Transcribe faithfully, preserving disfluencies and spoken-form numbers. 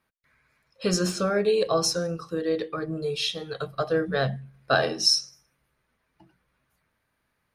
His authority also included ordination of other rabbis.